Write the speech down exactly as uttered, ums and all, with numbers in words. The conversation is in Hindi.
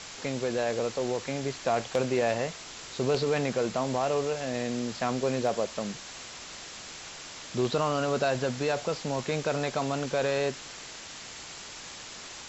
वॉकिंग पे जाया करो, तो वॉकिंग भी स्टार्ट कर दिया है। सुबह सुबह निकलता हूँ बाहर और शाम को नहीं जा पाता हूँ। दूसरा उन्होंने बताया जब भी आपका स्मोकिंग करने का मन करे